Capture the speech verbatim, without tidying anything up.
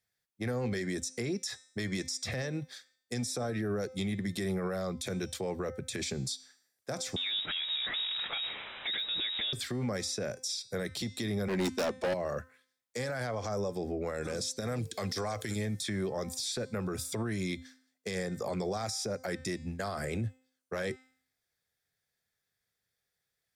You know, maybe it's eight, maybe it's ten. Inside your rep, you need to be getting around ten to twelve repetitions. That's through my sets, and I keep getting underneath that bar, and I have a high level of awareness. Then I'm I'm dropping into on set number three, and on the last set I did nine, right?